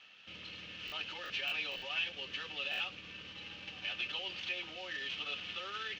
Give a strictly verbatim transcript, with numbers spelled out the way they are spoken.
On court, Johnny O'Brien will dribble it out. And the Golden State Warriors for the third